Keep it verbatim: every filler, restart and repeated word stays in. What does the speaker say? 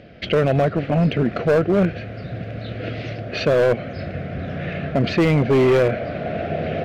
External microphone to record with. So I'm seeing the uh,